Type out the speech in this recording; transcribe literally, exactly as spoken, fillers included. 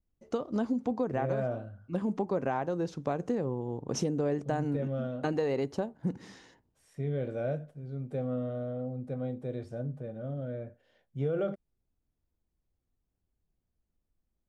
¿Esto no es un poco raro? Era ¿No es un poco raro de su parte o siendo él un tan, tan tema, de derecha? sí, ¿verdad? Es un tema, un tema interesante, ¿no? Eh, yo lo